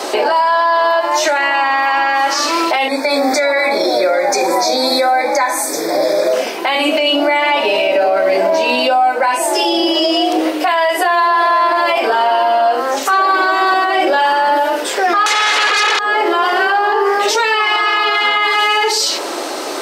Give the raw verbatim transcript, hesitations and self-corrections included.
Love trash. Anything dirty or dingy or dusty. Anything ragged, orangey or rusty. Cause I love, I love, I love trash.